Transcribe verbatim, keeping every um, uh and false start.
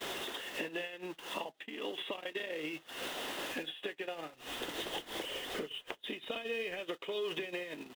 and then I'll peel side A and stick it on. Because, see, side A has a closed-in end.